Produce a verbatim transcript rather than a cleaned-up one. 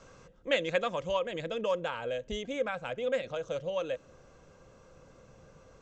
ไม่เห็นมีใครต้องขอโทษไม่เห็นมีใครต้องโดนด่าเลยทีพี่มาสายพี่ก็ไม่เห็นเขาขอโทษเลย